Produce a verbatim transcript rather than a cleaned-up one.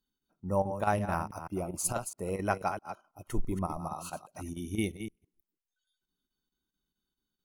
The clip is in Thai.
นองกายนาอเปียงสัตเตละกัดอทุปิมามาขัดไอ